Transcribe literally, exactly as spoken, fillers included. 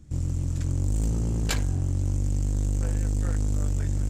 They have started, uh, they